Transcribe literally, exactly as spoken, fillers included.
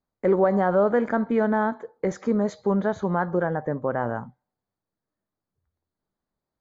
El guanyador del campionat és qui més punts ha sumat durant la temporada.